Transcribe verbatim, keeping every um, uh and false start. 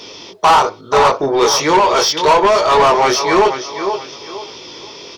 Part de la població es troba a la regió